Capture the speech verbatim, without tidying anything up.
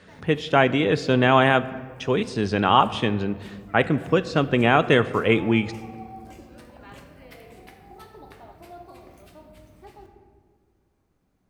pitched ideas, so now I have choices and options, and I can put something out there for eight weeks.